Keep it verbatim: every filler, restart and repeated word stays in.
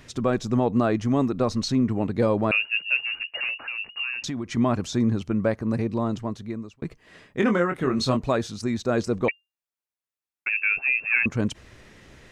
Debates of the modern age, and one that doesn't seem to want to go away, which you might have seen has been back in the headlines once again this week. In America and some places these days they've got trans